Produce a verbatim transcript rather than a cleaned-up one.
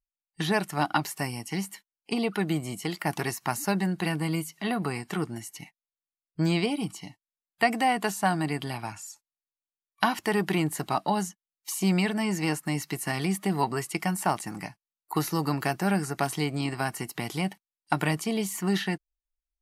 Жертва обстоятельств или победитель, который способен преодолеть любые трудности. Не верите? Тогда это саммари для вас. Авторы принципа ОЗ — всемирно известные специалисты в области консалтинга, к услугам которых за последние двадцать пять лет обратились свыше